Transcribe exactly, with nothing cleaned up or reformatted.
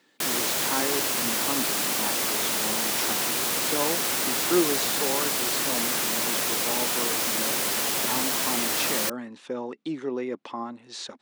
He was tired and hungry after his long tramp. So he threw his sword, his helmet, and his revolver, you know, down upon a chair and fell eagerly upon his supper.